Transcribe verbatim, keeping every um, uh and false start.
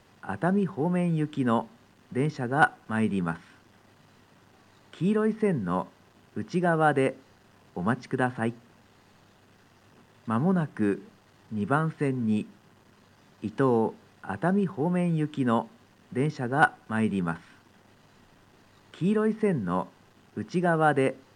熱海方面行きの電車が参ります。黄色い線の内側でお待ちください。まもなくにばん線に伊東熱海方面行きの電車が参ります。黄色い線の内側で